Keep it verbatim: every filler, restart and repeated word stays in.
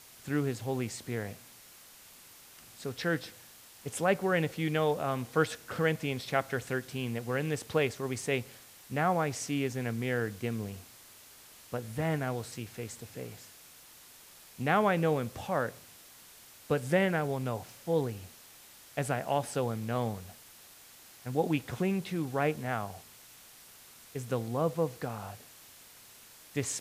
through his Holy Spirit. So church, it's like we're in, if you know um, First Corinthians chapter thirteen, that we're in this place where we say, now I see as in a mirror dimly, but then I will see face to face. Now I know in part, but then I will know fully, as I also am known. And what we cling to right now is the love of God, this